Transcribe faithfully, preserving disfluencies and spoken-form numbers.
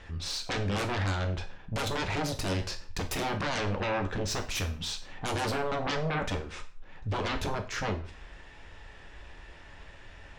on the other hand, does not hesitate to tear down old conceptions, and has only one motive, the ultimate truth.